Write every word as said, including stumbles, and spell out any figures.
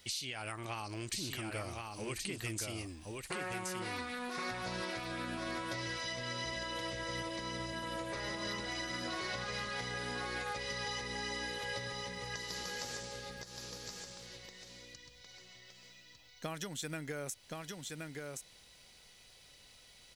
시야랑가 농친칸가 어떻게 된신 어떻게 된신 강종 신능가 강종 신능가